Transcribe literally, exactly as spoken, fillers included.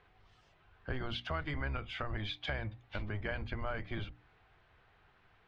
He was twenty minutes from his tent and began to make his